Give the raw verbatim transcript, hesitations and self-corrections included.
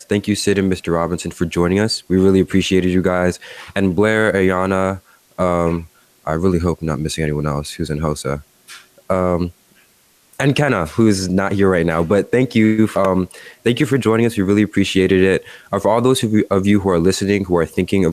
Thank you, Sid and Mister Robinson, for joining us. We really appreciated you guys. And Blair, Ayana, um, I really hope I'm not missing anyone else who's in HOSA. Um, and Kenna, who's not here right now. But thank you. Um, thank you for joining us. We really appreciated it. Uh, for all those of you, of you who are listening, who are thinking of